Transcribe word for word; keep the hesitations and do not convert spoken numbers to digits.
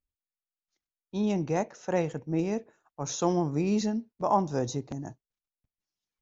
Ien gek freget mear as sân wizen beäntwurdzje kinne.